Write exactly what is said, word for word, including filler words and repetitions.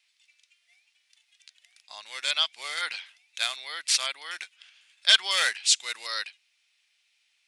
Onward and upward, downward, sideward, Edward, Squidward.